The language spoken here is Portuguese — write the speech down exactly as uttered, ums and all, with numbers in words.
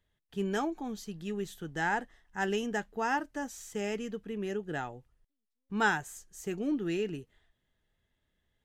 que não conseguiu estudar além da quarta série do primeiro grau. Mas, segundo ele,